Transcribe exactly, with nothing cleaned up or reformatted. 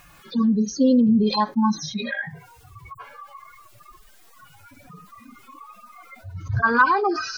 can be seen in the atmosphere. A line of